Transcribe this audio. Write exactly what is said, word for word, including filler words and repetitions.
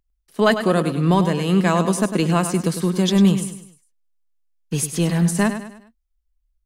Fleku robiť modeling alebo sa prihlásiť do súťaže Miss. Vystieram sa?